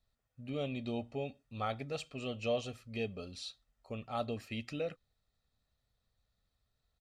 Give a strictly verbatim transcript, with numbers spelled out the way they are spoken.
Due anni dopo Magda sposò Joseph Goebbels, con Adolf Hitler